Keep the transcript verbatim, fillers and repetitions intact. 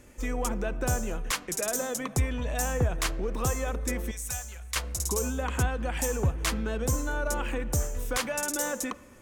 واحدة تانية اتقلبت الآية واتغيرت في ثانية. كل حاجة حلوة ما بينا راحت فجأة ماتت.